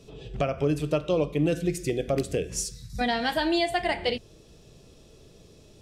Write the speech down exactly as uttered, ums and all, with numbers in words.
para poder disfrutar todo lo que Netflix tiene para ustedes. Bueno, además a mí esta característica